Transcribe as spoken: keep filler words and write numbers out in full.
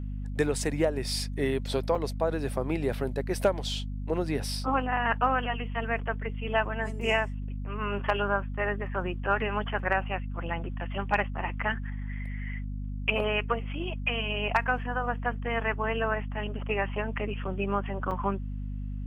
de los cereales, eh, sobre todo a los padres de familia. Frente a qué estamos. Buenos días. Hola, hola Luis Alberto, Priscila, buenos Buen días. Un saludo a ustedes de su auditorio y muchas gracias por la invitación para estar acá. Eh, pues sí, eh, ha causado bastante revuelo esta investigación que difundimos en conjunto